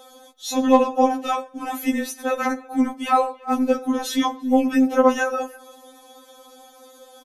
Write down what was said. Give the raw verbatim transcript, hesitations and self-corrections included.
Sobre la porta, una finestra d'arc conopial amb decoració molt ben treballada.